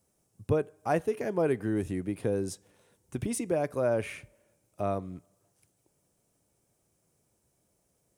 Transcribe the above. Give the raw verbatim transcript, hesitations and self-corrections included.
but I think I might agree with you because the P C Backlash, um,